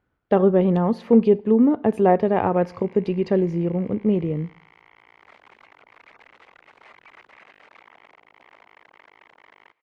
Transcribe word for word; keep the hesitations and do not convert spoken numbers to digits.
Darüber hinaus fungiert Blume als Leiter der Arbeitsgruppe Digitalisierung und Medien.